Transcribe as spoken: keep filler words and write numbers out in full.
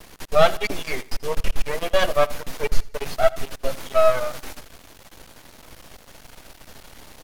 Granting yield. So twenty nine hundred face face up in the